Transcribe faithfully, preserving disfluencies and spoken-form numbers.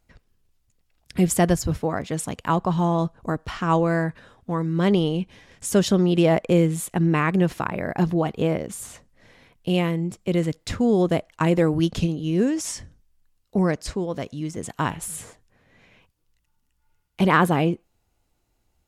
I've said this before, just like alcohol or power or money, social media is a magnifier of what is. And it is a tool that either we can use or a tool that uses us. And as I